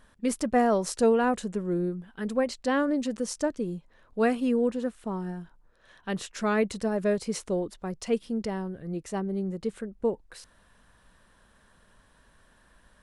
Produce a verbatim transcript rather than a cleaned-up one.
Mister Bell stole out of the room and went down into the study, where he ordered a fire, and tried to divert his thoughts by taking down and examining the different books.